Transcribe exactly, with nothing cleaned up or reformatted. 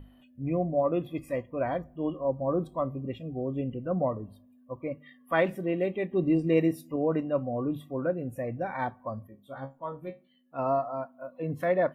new modules which Sitecore adds, those uh, modules configuration goes into the modules. Okay, files related to this layer is stored in the modules folder inside the app config. So app config uh, uh, inside app